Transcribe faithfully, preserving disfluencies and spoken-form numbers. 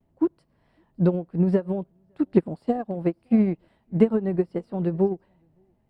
coûte. Donc nous avons, toutes les foncières ont vécu des renégociations de baux